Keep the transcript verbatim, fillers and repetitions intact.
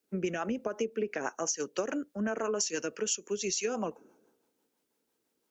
Un binomi pot implicar al seu torn una relació de pressuposició amb el